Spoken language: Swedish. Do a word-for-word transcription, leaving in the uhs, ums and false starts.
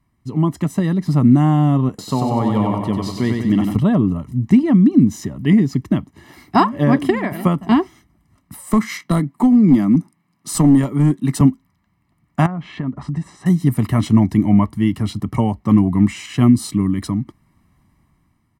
Om man ska säga liksom så här, när sa jag att jag var straight till mina föräldrar? Det minns jag. Det är så knäppt. Ja, ah, vad kul. Eh, för att ah. första gången som jag liksom erkände, alltså det säger väl kanske någonting om att vi kanske inte pratar nog om känslor liksom.